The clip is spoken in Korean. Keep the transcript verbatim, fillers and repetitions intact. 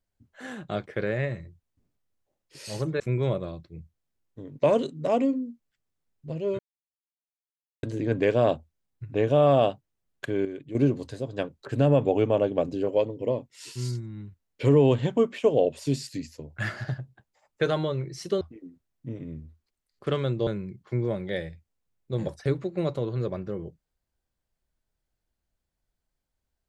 아, 그래? 어, 근데 궁금하다, 나도. 음, 나름 나름 나름 근데 이건 내가 내가 그 요리를 못해서 그냥 그나마 먹을 만하게 만들려고 하는 거라 음, 별로 해볼 필요가 없을 수도 있어. 그래도 한번 시도, 음, 음. 그러면 넌 궁금한 게, 넌 막 제육볶음 같은 것도 혼자 만들어 먹,